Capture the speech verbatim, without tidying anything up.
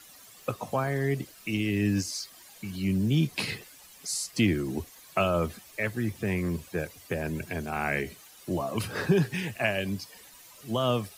acquired is a unique stew of everything that Ben and I love and love